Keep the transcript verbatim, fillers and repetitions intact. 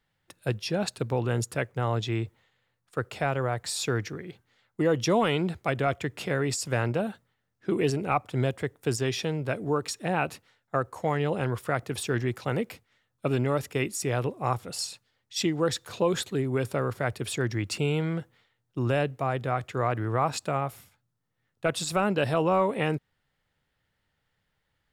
adjustable lens technology for cataract surgery. We are joined by Doctor Kari Svanda, who is an optometric physician that works at our corneal and refractive surgery clinic of the Northgate Seattle office. She works closely with our refractive surgery team, led by Doctor Audrey Rostov. Doctor Svanda, hello, and